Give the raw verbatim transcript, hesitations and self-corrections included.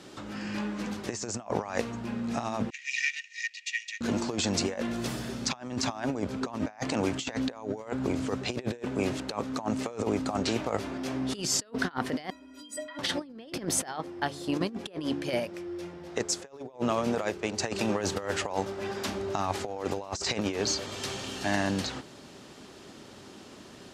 This is not right. Uh, conclusions yet. Time and time we've gone back and we've checked our work, we've repeated it, we've gone further, we've gone deeper. He's so confident, he's actually made himself a human guinea pig. It's fairly well known that I've been taking resveratrol uh, for the last ten years, and